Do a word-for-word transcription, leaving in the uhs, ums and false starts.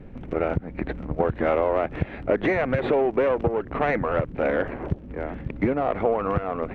but I think it's going to work out all right. Uh, Jim, this old bellboard Kramer up there, yeah. You're not hoeing around with